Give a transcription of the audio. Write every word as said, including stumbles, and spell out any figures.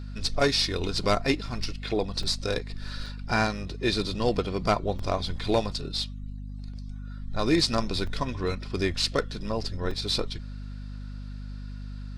ice shield is about eight hundred kilometers thick and is at an orbit of about one thousand kilometers. Now these numbers are congruent with the expected melting rates of such a